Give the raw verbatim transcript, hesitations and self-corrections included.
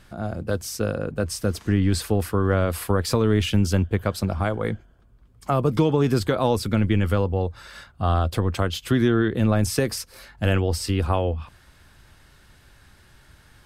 Uh, that's uh, that's that's pretty useful for uh, for accelerations and pickups on the highway. Uh, but globally, there's also going to be an available uh, turbocharged three liter inline six, and then we'll see how